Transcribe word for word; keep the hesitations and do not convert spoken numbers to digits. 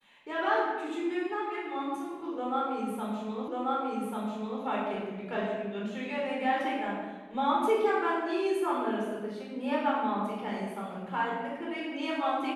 Ya, ben küçüklüğümden beri mantığımı kullanan bir insanmışım, onu kullanan bir insanmışım, onu fark ettim birkaç gündür. Çünkü, hani, gerçekten mantıken ben niye insanlara sataşayım, niye ben mantıken insanların kalbini kırayım, niye mantıken